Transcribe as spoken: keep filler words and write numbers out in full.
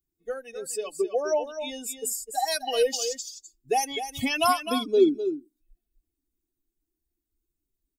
girded himself. The world is established that it cannot be moved.